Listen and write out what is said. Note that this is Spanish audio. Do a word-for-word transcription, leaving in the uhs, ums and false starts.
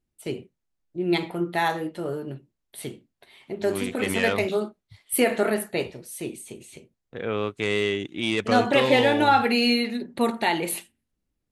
sí. Y me han contado y todo, ¿no? Sí. Entonces, Uy, por qué eso le miedo. tengo cierto respeto, sí, sí, sí. Ok, y de No, prefiero no pronto, abrir portales.